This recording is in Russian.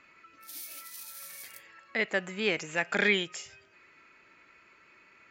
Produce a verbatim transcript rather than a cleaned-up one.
это дверь закрыть